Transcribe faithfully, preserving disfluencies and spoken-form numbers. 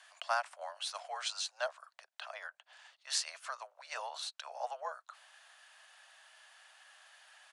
platforms, the horses never get tired. You see, for the wheels do all the work.